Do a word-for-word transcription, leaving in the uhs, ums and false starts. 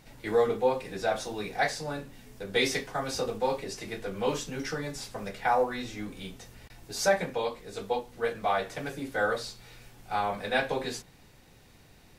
He wrote a book. It is absolutely excellent. The basic premise of the book is to get the most nutrients from the calories you eat. The second book is a book written by Timothy Ferriss, um, and that book is